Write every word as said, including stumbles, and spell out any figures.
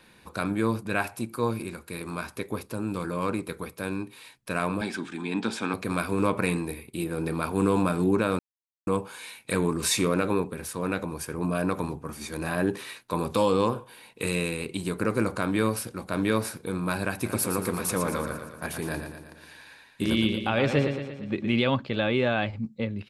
Los cambios drásticos y los que más te cuestan dolor y te cuestan traumas y sufrimientos son los que más uno aprende y donde más uno madura, donde uno evoluciona como persona, como ser humano, como profesional, como todo. Eh, y yo creo que los cambios, los cambios eh, más drásticos son los que más se valoran al final. Y a veces di- diríamos que la vida es, es